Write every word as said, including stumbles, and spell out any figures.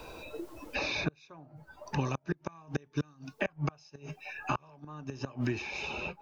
Ce sont pour la plupart des plantes herbacées, rarement des arbustes.